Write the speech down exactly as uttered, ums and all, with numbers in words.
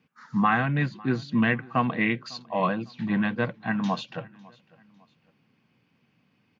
Mayonnaise is made from eggs, oils, vinegar, and mustard.